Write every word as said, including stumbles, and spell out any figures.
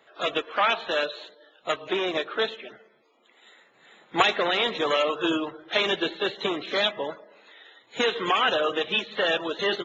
of the process of being a Christian. Michelangelo, who painted the Sistine Chapel, his motto that he said was his